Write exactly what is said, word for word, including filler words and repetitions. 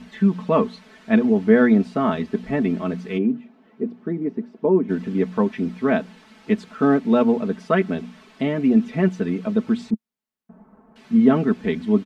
too close, and it will vary in size depending on its age, its previous exposure to the approaching threat, its current level of excitement, and the intensity of the pursuit. Younger pigs will